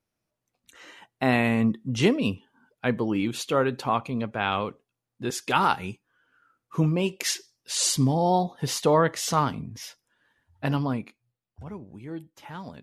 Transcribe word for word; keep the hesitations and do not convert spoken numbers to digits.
And Jimmy, I believe, started talking about this guy who makes small historic signs. And I'm like, what a weird talent.